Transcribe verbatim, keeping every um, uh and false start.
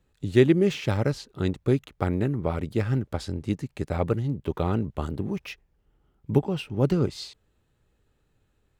ییٚلہ مےٚ شہرس أنٛدۍ پٔکۍ پننین واریاہن پسندیدٕ کتابن ہٕنٛدۍ دکان بنٛد وُچھ بہٕ گوس وودٲسۍ۔